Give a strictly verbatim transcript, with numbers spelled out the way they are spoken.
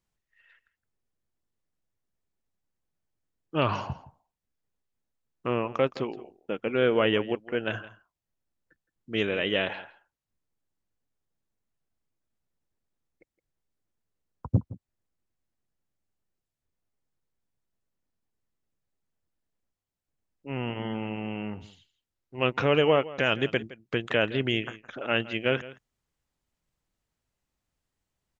อ๋อเออก็ถูกแต่ก็ด้วยวัยวุฒิด้วยนะมีหลายๆอย่างอืมมันเขาเรียกว่าการที่เป็นเป็นการที่มีอันจริงก็